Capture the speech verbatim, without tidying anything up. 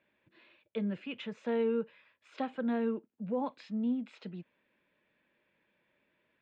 in the future. So, Stefano, what needs to be